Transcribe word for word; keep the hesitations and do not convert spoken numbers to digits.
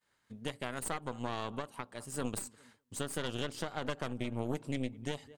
الضحك، يعني انا صعب ما بضحك اساسا، بس مسلسل اشغال شقه ده كان بيموتني من الضحك.